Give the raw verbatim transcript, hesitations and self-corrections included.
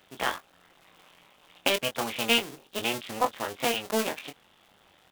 있습니다. 엘비통신은 이는 중국 전체 인구 육십